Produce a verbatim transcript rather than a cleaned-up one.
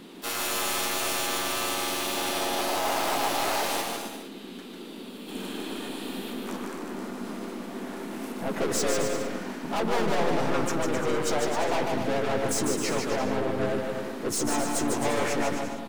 Okay, so I will go in the one twenty hertz. I, I like it better. I can see it choke down a little bit. It's not too harsh.